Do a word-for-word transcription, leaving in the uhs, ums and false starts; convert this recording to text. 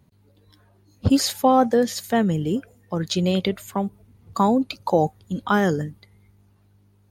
His father's family originated from County Cork in Ireland.